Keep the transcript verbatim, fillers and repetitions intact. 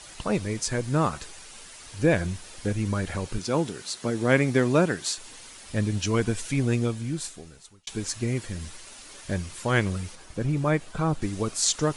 playmates had not. Then, that he might help his elders by writing their letters, and enjoy the feeling of usefulness which this gave him. And finally, that he might copy what struck